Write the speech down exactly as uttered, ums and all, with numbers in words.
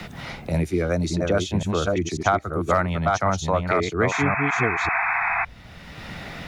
And if you have any suggestions for a future topic regarding an insurance law case or issue,